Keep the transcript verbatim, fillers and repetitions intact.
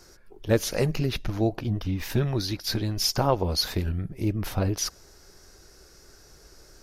Letztendlich bewog ihn die Filmmusik zu den Star-Wars-Filmen ebenfalls